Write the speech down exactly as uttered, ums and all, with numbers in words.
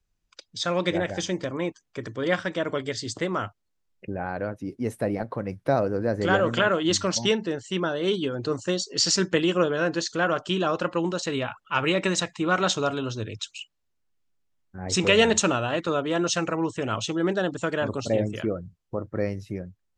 Es algo que Y tiene acá, acceso a Internet, que te podría hackear cualquier sistema. claro, así, y estarían conectados, o sea, serían Claro, un claro, y es organismo. consciente encima de ello. Entonces, ese es el peligro de verdad. Entonces, claro, aquí la otra pregunta sería, ¿habría que desactivarlas o darle los derechos? Ay, Sin que fue hayan madre. hecho nada, ¿eh? Todavía no se han revolucionado, simplemente han empezado a crear Por conciencia. prevención, por prevención.